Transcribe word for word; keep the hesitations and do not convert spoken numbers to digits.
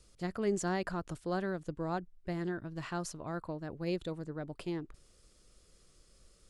Jacqueline's eye caught the flutter of the broad banner of the House of Arkell that waved over the rebel camp.